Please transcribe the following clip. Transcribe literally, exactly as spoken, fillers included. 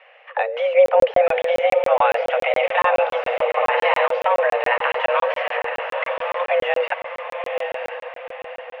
dix-huit pompiers mobilisés pour stopper les flammes qui se propageaient à l'ensemble de l'appartement. Une jeune femme.